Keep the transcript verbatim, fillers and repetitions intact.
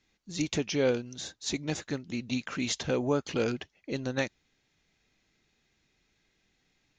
Zeta-Jones significantly decreased her workload in the next